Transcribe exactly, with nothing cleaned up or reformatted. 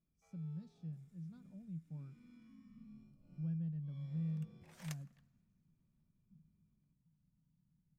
submission is not only for women and the men that